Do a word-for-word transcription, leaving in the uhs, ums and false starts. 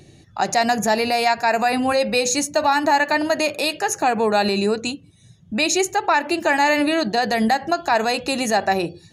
अचानक झालेल्या या कारवाईमुळे बेशिस्त वाहनधारकांमध्ये एकच खळबळ उडालेली होती। बेशिस्त पार्किंग करणाऱ्यांविरुद्ध दंडात्मक कारवाई केली जात आहे।